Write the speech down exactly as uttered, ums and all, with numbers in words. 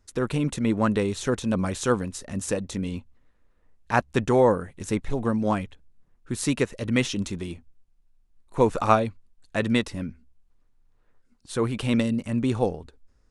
There came to me one day certain of my servants, and said to me, At the door is a pilgrim wight, who seeketh admission to thee. Quoth I, Admit him. So he came in, and behold,